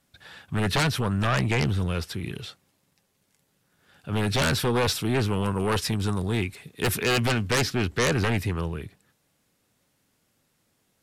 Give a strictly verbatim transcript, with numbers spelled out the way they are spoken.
I mean, the Giants won nine games in the last two years. I mean, the Giants for the last three years were one of the worst teams in the league. If it had been basically as bad as any team in the league.